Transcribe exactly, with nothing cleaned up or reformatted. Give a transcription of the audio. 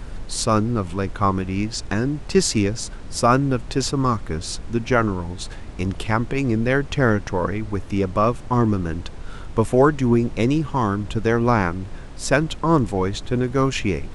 son of Lycomedes, and Tisias, son of Tisimachus, the generals, encamping in their territory with the above armament, before doing any harm to their land, sent envoys to negotiate.